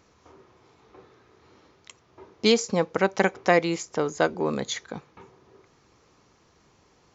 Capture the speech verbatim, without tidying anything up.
песня про трактористов за гоночка